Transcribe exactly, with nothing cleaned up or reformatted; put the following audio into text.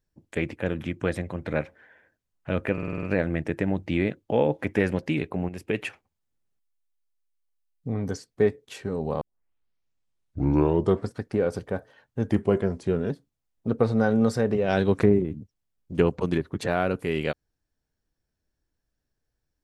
Fate y Karol G puedes encontrar algo que realmente te motive o que te desmotive, como un despecho. Un despecho, wow. Otra perspectiva acerca del tipo de canciones. Lo personal no sería algo que yo podría escuchar o que diga,